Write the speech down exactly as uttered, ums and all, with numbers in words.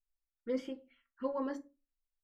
ماشي. هو مثلا